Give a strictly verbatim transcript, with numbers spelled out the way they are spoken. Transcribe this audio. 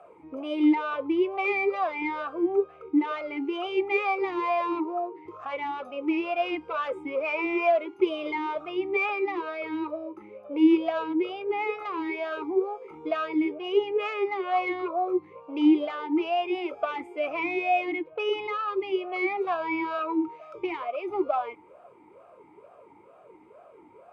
नीला भी मैं लाया हूँ, लाल भी मैं लाया हूँ, हरा भी मेरे पास है और पीला भी मैं लाया हूँ। नीला भी मैं लाया हूँ, लाल भी मैं लाया हूँ, नीला मेरे पास है और पीला भी मैं लाया हूँ। प्यारे गुब्बारे।